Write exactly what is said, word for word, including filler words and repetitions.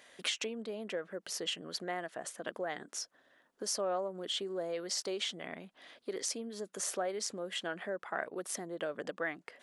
The extreme danger of her position was manifest at a glance. The soil on which she lay was stationary, yet it seemed as if the slightest motion on her part would send it over the brink.